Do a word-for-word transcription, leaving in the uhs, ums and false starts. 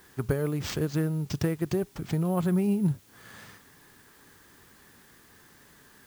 You barely fit in to take a dip, if you know what I mean.